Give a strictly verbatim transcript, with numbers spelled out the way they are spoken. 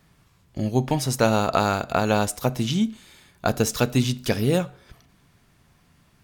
On repense à, ta, à, à la stratégie, à ta stratégie de carrière.